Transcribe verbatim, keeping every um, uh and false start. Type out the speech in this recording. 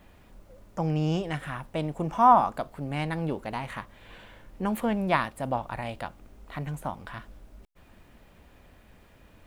ตรงนี้นะคะเป็นคุณพ่อกับคุณแม่นั่งอยู่ก็ได้ค่ะน้องเฟิร์นอยากจะบอกอะไรกับท่านทั้งสองคะ